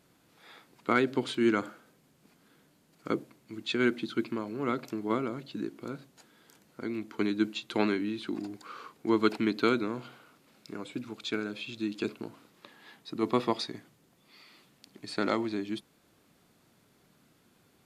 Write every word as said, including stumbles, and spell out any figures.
Pareil pour celui-là. Hop, vous tirez le petit truc marron là qu'on voit là qui dépasse. Vous prenez deux petits tournevis ou, ou à votre méthode, hein, et ensuite vous retirez la fiche délicatement. Ça ne doit pas forcer. Et ça là, vous avez juste